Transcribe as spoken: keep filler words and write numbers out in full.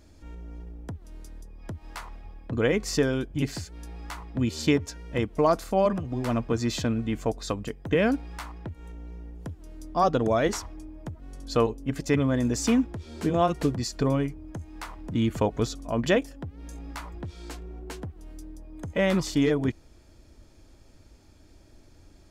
Great. So if we hit a platform, we want to position the focus object there. Otherwise, so if it's anywhere in the scene, we want to destroy the focus object. And here we